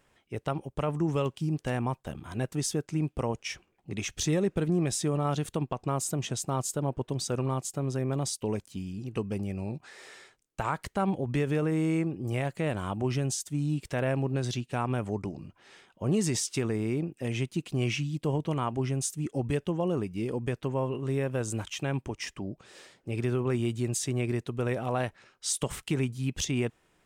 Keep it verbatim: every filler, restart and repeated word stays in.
je tam opravdu velkým tématem. Hned vysvětlím proč. Když přijeli první misionáři v tom patnáctém, šestnáctém a potom sedmnáctém zejména století do Beninu, tak tam objevili nějaké náboženství, kterému dnes říkáme vodun. Oni zjistili, že ti kněží tohoto náboženství obětovali lidi, obětovali je ve značném počtu. Někdy to byli jedinci, někdy to byly ale stovky lidí při jednom.